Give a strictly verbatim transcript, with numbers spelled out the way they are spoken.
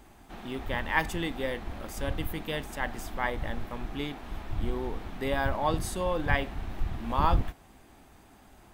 You can actually get a certificate satisfied and complete. You they are also like marked